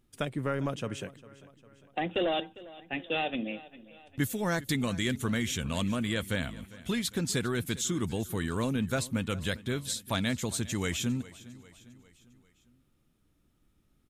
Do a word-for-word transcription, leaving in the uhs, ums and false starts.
Thank you very much, Abhishek. Thanks a lot. Thanks for having me. Before acting on the information on Money F M, please consider if it's suitable for your own investment objectives, financial situation,